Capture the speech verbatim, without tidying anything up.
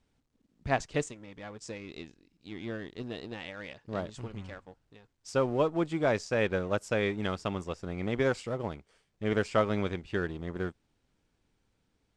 past kissing, maybe I would say is you're you're in the in that area. Right. You just want to mm-hmm. be careful. Yeah. So what would you guys say to, let's say, you know, someone's listening and maybe they're struggling, maybe they're struggling with impurity, maybe they're